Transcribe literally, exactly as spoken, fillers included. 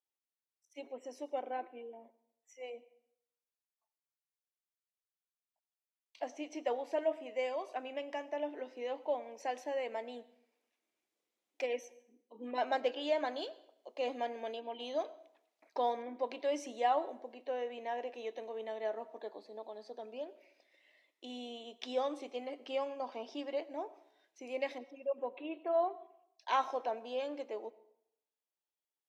Sí, pues es súper rápido. Sí. Así, si te gustan los fideos, a mí me encantan los, los fideos con salsa de maní, que es ma- mantequilla de maní, que es man- maní molido, con un poquito de sillao, un poquito de vinagre, que yo tengo vinagre de arroz porque cocino con eso también, y kion, si tiene, kion no jengibre, ¿no? Si tiene jengibre un poquito, ajo también, que te gusta.